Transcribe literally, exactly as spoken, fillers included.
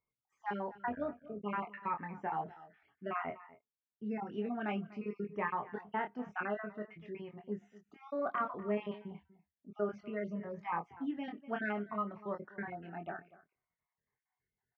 So I don't forget about myself that, you know, even when I do doubt, like that desire for the dream is still outweighing those fears and those doubts, even when I'm on the floor crying in my dark.